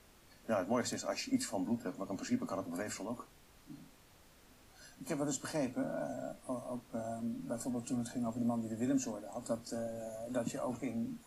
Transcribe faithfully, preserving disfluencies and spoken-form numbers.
Ja, het mooiste is als je iets van bloed hebt, maar in principe kan het op weefsel ook. Ik heb wel eens begrepen, uh, ook uh, bijvoorbeeld toen het ging over de man die de Willemsorde had, dat, uh, dat je ook in